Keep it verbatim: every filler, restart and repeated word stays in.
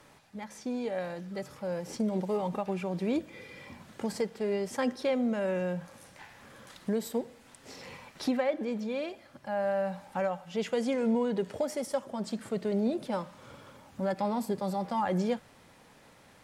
Merci euh, d'être euh, si nombreux encore aujourd'hui pour cette euh, cinquième euh, leçon qui va être dédiée. Euh, alors, j'ai choisi le mot de processeur quantique photonique. On a tendance de temps en temps à dire